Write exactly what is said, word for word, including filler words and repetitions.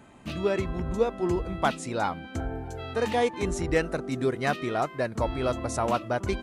dua ribu dua puluh empat silam. Terkait insiden tertidurnya pilot dan kopilot pesawat Batik